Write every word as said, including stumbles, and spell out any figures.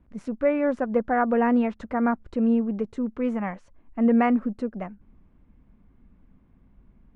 The superiors of the Parabolaniers to come up to me with the two prisoners and the men who took them.